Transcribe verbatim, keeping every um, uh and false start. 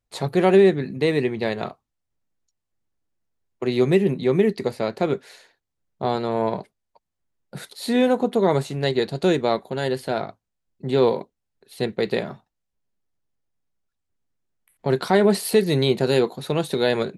チャクラレベル、レベルみたいな。これ読める、読めるっていうかさ、多分、あの、普通のことかもしんないけど、例えば、この間さ、りょう先輩いたやん。俺、会話せずに、例えば、その人が今、